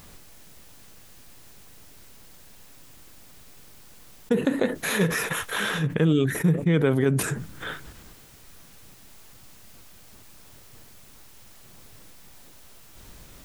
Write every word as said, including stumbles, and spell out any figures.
ايه ال- إيه ده بجد؟